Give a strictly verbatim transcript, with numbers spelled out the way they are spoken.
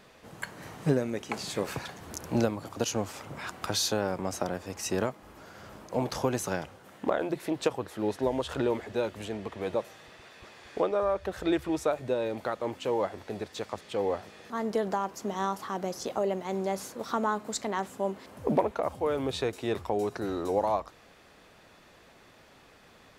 لا ما كاينش توفر. لا ما كنقدرش نوفر حقاش مصاريفي كثيره ومدخولي صغير. ما عندك فين تاخذ الفلوس، اللهم تخليهم حداك بجنبك بعدا. وانا راه كنخلي فلوسها حدايا، ما كنعطيهم حتى واحد، ما كندير الثقه في حتى واحد. غندير دارت مع صحاباتي اولا مع الناس واخا ما نكونش كنعرفهم. برك اخويا المشاكل، قوه الوراق.